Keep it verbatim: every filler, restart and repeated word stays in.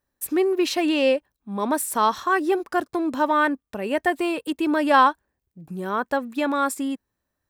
अस्मिन् विषये मम साहाय्यं कर्तुं भवान् प्रयतते इति मया ज्ञातव्यम् आसीत्।